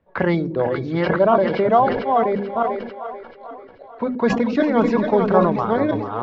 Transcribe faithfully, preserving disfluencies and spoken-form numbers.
Credo, gli arriverà però queste visioni non si incontrano mai.